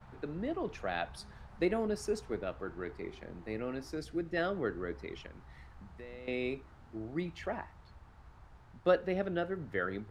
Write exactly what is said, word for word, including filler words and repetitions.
The middle traps, they don't assist with upward rotation. They don't assist with downward rotation. They retract. But they have another very important